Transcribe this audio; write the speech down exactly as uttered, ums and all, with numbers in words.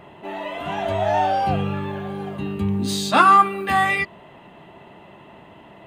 Someday